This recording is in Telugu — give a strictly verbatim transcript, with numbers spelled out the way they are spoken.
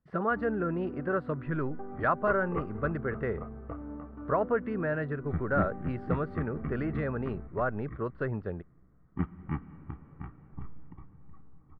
సమాజంలోని ఇతర సభ్యులు వ్యాపారాన్ని ఇబ్బంది పెడితే ప్రాపర్టీ మేనేజర్కు కూడా ఈ సమస్యను తెలియజేయమని వారిని ప్రోత్సహించండి.